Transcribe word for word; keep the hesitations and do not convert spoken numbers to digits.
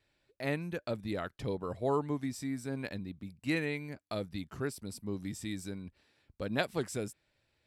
end of the October horror movie season and the beginning of the Christmas movie season. But Netflix says